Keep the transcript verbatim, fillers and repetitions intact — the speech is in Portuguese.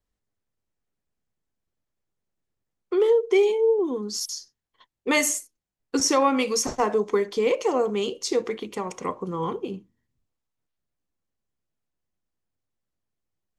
Meu Deus! Mas o seu amigo sabe o porquê que ela mente? Ou por que que ela troca o nome?